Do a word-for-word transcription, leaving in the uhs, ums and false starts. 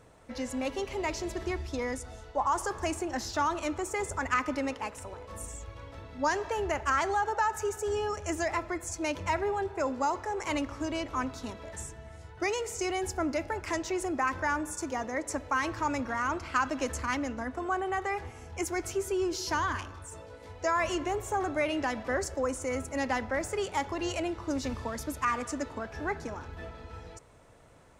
which is making connections with your peers while also placing a strong emphasis on academic excellence. One thing that I love about T C U is their efforts to make everyone feel welcome and included on campus. Bringing students from different countries and backgrounds together to find common ground, have a good time, and learn from one another is where T C U shines. There are events celebrating diverse voices, and a diversity, equity, and inclusion course was added to the core curriculum.